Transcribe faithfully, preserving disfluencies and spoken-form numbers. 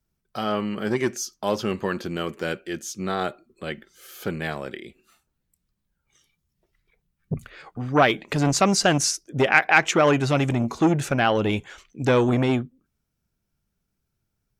Um, I think it's also important to note that it's not like finality. Right, because in some sense, the a- actuality does not even include finality, though we may